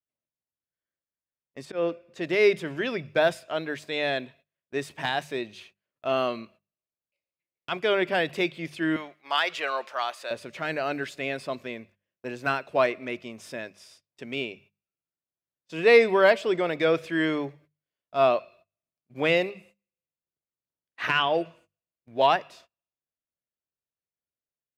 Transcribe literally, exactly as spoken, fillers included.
And so today, to really best understand this passage, um, I'm going to kind of take you through my general process of trying to understand something that is not quite making sense to me. So today, we're actually going to go through uh, when, how, what,